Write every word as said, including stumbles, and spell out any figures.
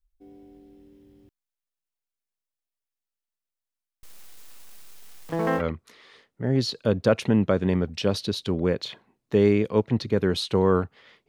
Um, marries a Dutchman by the name of Justus de Wit. They opened together a store